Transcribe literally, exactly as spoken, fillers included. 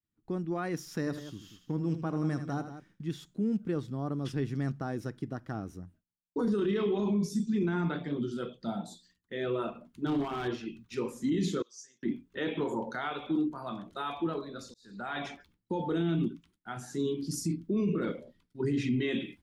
quando há excessos, quando um parlamentar descumpre as normas regimentais aqui da Casa? A Corregedoria é o órgão disciplinar da Câmara dos Deputados. Ela não age de ofício, ela sempre é provocada por um parlamentar, por alguém da sociedade, cobrando, assim, que se cumpra o regimento